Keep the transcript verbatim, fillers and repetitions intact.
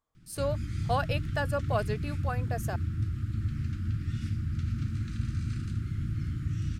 So हो एक ताजो पॉजिटीव पॉयंट आसा.